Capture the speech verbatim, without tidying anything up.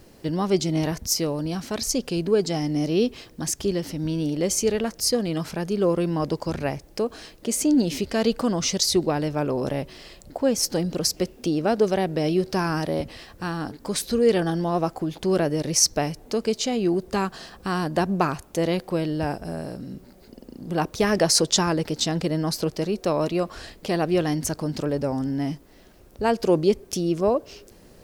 le nuove generazioni a far sì che i due generi, maschile e femminile, si relazionino fra di loro in modo corretto, che significa riconoscersi uguale valore. Questo in prospettiva dovrebbe aiutare a costruire una nuova cultura del rispetto che ci aiuta ad abbattere quel eh, la piaga sociale che c'è anche nel nostro territorio, che è la violenza contro le donne. L'altro obiettivo